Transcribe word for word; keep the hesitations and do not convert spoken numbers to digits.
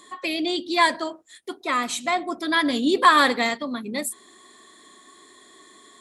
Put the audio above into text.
पे नहीं किया तो तो कैशबैक उतना नहीं बाहर गया तो माइनस